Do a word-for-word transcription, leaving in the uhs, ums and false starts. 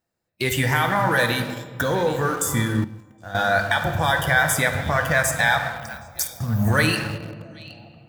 If you haven't already, go over to uh, Apple Podcasts, the Apple Podcasts app, rate